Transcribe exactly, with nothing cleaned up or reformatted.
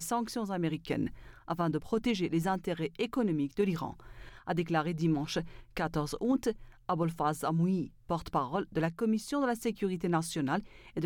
sanctions américaines afin de protéger les intérêts économiques de l'Iran, a déclaré dimanche quatorze août Abolfazl Amouhi, porte-parole de la Commission de la sécurité nationale et de